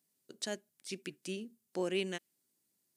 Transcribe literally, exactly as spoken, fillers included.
ChatGPT μπορεί να